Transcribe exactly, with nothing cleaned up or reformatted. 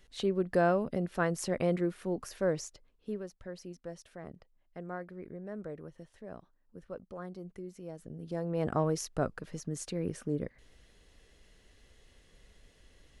She would go and find Sir Andrew Ffoulkes first. He was Percy's best friend, and Marguerite remembered with a thrill with what blind enthusiasm the young man always spoke of his mysterious leader.